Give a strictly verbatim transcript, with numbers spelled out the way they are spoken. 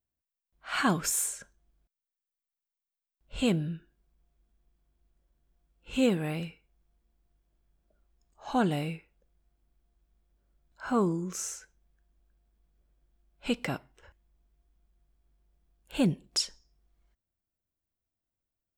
house, him, hero, hollow, holes, hiccup, hint.